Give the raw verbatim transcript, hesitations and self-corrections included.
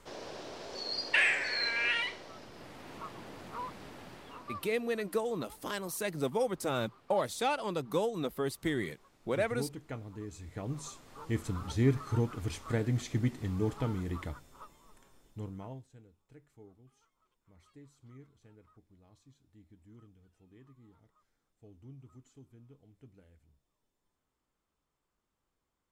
A game-winning goal in the final seconds of overtime, or a shot on the goal in the first period. Whatever the... De grote Canadese gans heeft een zeer groot verspreidingsgebied in Noord-Amerika. Normaal zijn het trekvogels, maar steeds meer zijn er populaties die gedurende het volledige jaar voldoende voedsel vinden om te blijven.